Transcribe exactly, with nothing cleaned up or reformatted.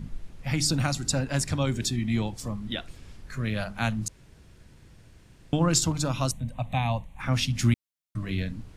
Hasten has returned, has come over to New York from yeah. Korea, and Maura is talking to her husband about how she dreams of Korean.